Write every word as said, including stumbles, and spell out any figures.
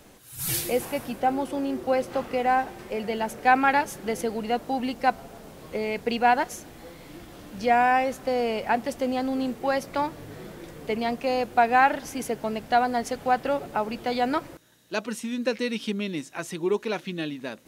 es que quitamos un impuesto que era el de las cámaras de seguridad pública eh, privadas. Ya este, antes tenían un impuesto, tenían que pagar si se conectaban al C cuatro, ahorita ya no. La presidenta Tere Jiménez aseguró que la finalidad